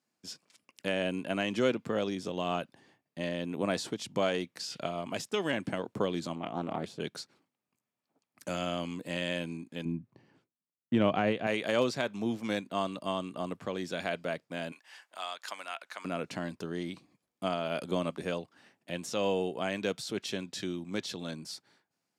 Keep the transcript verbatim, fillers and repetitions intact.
and and I enjoyed the Pirellis a lot. And when I switched bikes, um, I still ran Pirellis on my on the I six. Um, and and you know, I, I, I always had movement on, on, on the Pirellis I had back then, uh, coming out coming out of turn three, uh, going up the hill. And so I ended up switching to Michelin's.